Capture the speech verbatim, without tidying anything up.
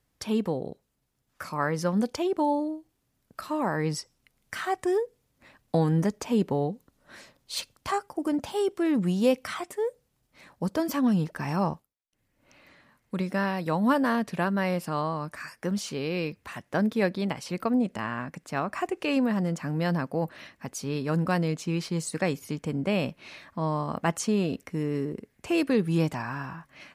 table. Cards on the table. Cards, 카드 on the table. 식탁 혹은 테이블 위에 카드? 어떤 상황일까요? 우리가 영화나 드라마에서 가끔씩 봤던 기억이 나실 겁니다. 그쵸? 카드 게임을 하는 장면하고 같이 연관을 지으실 수가 있을 텐데, 어, 마치 그 테이블 위에다